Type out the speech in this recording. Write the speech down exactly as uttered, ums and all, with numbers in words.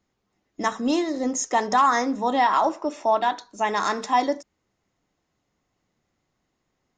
Nach mehreren Skandalen wurde er aufgefordert, seine Anteile